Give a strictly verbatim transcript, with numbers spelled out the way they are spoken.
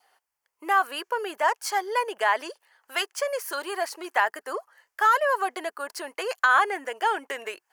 నా వీపు మీద చల్లని గాలి, వెచ్చని సూర్యరశ్మి తాకుతూ కాలువ ఒడ్డున కూర్చుంటే ఆనందంగా ఉంటుంది.